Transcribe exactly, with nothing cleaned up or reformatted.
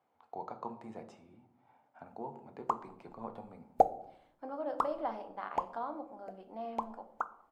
của các công ty giải trí Hàn Quốc mà tiếp tục tìm kiếm cơ hội cho mình. Mình có được biết là hiện tại có một người Việt Nam cũng